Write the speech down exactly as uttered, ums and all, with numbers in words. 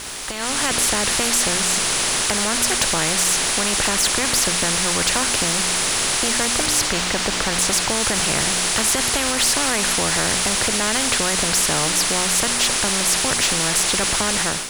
They all had sad faces, and once or twice, when he passed groups of them who were talking, he heard them speak of the Princess Goldenhair, as if they were sorry for her and could not enjoy themselves while such a misfortune rested upon her.